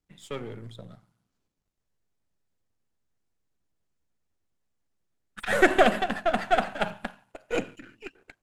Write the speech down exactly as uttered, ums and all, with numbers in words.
Soruyorum sana.